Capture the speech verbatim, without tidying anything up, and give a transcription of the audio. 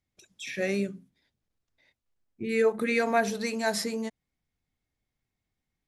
cheio. E eu queria uma ajudinha assim.